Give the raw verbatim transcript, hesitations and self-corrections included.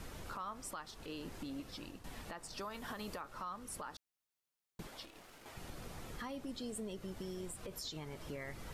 com slash ABG. That's joinhoney.com slash ABG. Hi, A B Gs and A B Bs. It's Janet here.